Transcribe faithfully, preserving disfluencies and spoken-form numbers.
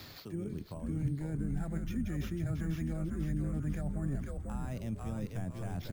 Absolutely, Paul. Doing good. And how about you, J C? How's everything going in Northern California? I am feeling fantastic.